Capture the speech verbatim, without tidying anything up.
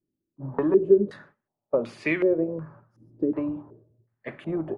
Diligent, persevering, steady, acute